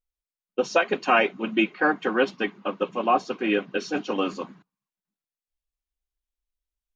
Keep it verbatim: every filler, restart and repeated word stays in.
The second type would be characteristic of the philosophy of essentialism.